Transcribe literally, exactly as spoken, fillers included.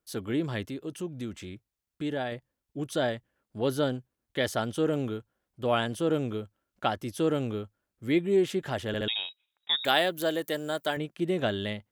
सगळी म्हायती अचूक दिवची, पिराय, उंचाय, वजन, केंसांचो रंग, दोळ्यांचो रंग, कातीचो रंग, वेगळीं अशीं खाशेलां गायब जाले तेन्ना तांणी कितें घाल्लें